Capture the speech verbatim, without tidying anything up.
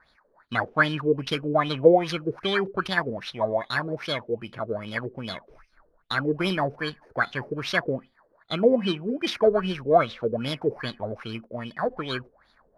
My friends will be taking on the roles of the story's protagonists, while I myself will be covering everything else. I will be Alfred, Scratcher for the second, and on his rediscovered his voice for the Mantle Sentinel series on Alfred